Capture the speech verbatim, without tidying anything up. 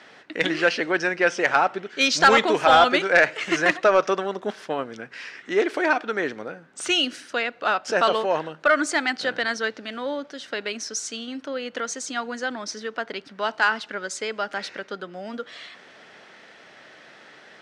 Ele já chegou dizendo que ia ser rápido, e estava muito com rápido, fome. É, dizendo que estava todo mundo com fome, né? E ele foi rápido mesmo, né? Sim, foi, a, certa falou, forma. Pronunciamento de é. apenas oito minutos, foi bem sucinto e trouxe, sim, alguns anúncios, viu, Patrick? Boa tarde para você, boa tarde para todo mundo.